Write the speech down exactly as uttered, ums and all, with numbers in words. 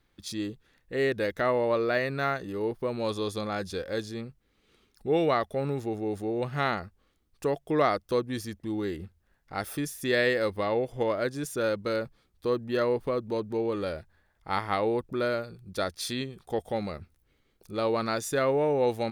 tsi, eye ɖekawɔwɔ lae na yewoƒe mɔzɔzɔ la dze edzi. Wowɔ akɔnu vovovowo hã tsɔ klɔa tɔgbuizikpuiwoe. Afi siae eʋawo xɔ edzi se be tɔgbuiawo ƒe gbɔgbɔwo le ahawo kple dzatsi kɔkɔ me. Le wɔna siawo wɔwɔ vɔ